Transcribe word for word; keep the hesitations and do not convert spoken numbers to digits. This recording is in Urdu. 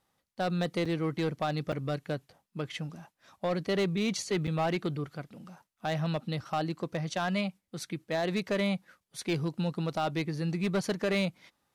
تب میں تیری روٹی اور پانی پر برکت بخشوں گا اور تیرے بیچ سے بیماری کو دور کر دوں گا۔ آئے ہم اپنے خالق کو پہچانیں، اس کی پیروی کریں، اس کے حکموں کے مطابق زندگی بسر کریں،